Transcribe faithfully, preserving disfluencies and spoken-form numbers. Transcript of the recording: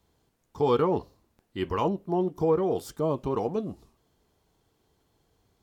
Kårå. Iblant må en kåre åska til rommen.